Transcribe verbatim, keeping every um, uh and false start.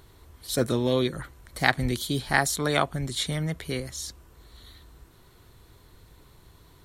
said the lawyer, tapping the key hastily upon the chimney-piece.